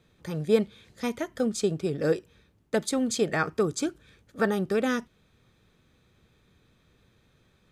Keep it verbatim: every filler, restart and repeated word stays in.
thành viên khai thác công trình thủy lợi, tập trung chỉ đạo tổ chức, vận hành tối đa